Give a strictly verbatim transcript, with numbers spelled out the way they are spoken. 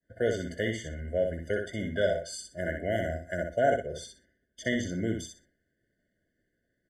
A presentation involving thirteen ducks, an iguana, and a platypus changed the mood.